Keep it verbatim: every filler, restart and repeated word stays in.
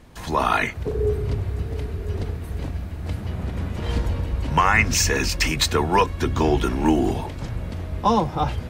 Fly. Mine says teach the Rook the golden rule. Oh, uh,